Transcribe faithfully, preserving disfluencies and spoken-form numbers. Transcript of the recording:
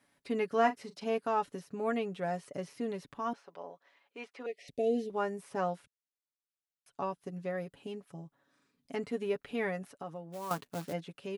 To neglect to take off this morning dress as soon as possible is to expose oneself, often very painful, and to the appearance of a want of education.